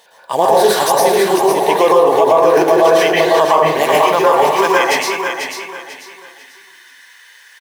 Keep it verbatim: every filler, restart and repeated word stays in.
আমাদের স্বাস্থ্যের উপর ক্ষতিকর প্রভাব ফেলতে পারে আমি একদিন আমার বলতে পেরেছি